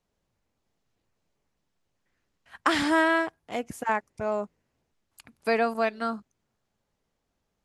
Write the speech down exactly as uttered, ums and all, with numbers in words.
Ajá, exacto. Pero bueno.